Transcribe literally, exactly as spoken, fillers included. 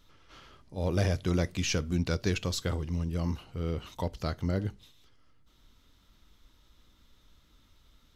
a lehető legkisebb büntetést, azt kell, hogy mondjam, kapták meg.